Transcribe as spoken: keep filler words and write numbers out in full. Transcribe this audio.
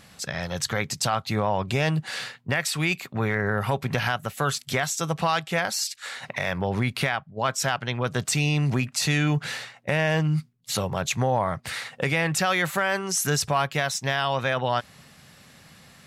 And it's great to talk to you all again. Next week, we're hoping to have the first guest of the podcast, and we'll recap what's happening with the team, week two, and so much more. Again, tell your friends, this podcast now available on